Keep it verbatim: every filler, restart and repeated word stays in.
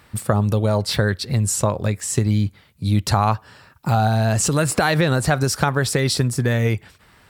from the Well Church in Salt Lake City, Utah. Uh, so let's dive in. Let's have this conversation today.